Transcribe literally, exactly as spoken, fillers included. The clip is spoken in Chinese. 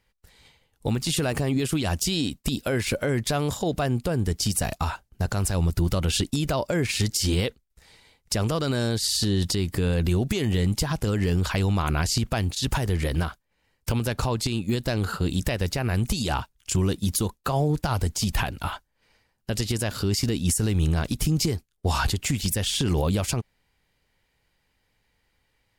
我们继续来看约书亚记第二十二章后半段的记载啊。那刚才我们读到的是一到二十节，讲到的呢是这个流便人、迦得人还有马拿西半支派的人啊，他们在靠近约旦河一带的迦南地啊，筑了一座高大的祭坛啊。那这些在河西的以色列民啊，一听见哇，就聚集在示罗要上